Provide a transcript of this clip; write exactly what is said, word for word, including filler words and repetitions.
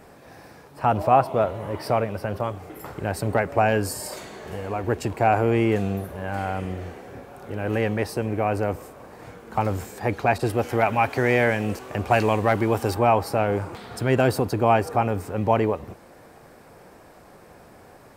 It's hard and fast, but exciting at the same time. You know, some great players, you know, like Richard Kahui and um, you know, Liam Messam, the guys I've kind of had clashes with throughout my career and, and played a lot of rugby with as well. So to me, those sorts of guys kind of embody what